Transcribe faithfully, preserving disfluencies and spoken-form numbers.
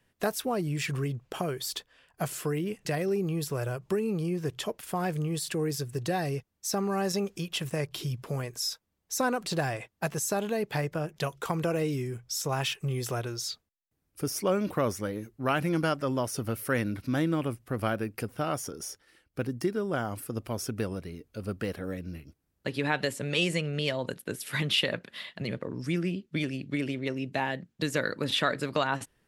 That's why you should read Post, a free daily newsletter bringing you the top five news stories of the day, summarising each of their key points. Sign up today at the saturday paper dot com dot a u slash newsletters. For Sloane Crosley, writing about the loss of a friend may not have provided catharsis, but it did allow for the possibility of a better ending. Like, you have this amazing meal that's this friendship, and then you have a really, really, really, really bad dessert with shards of glass.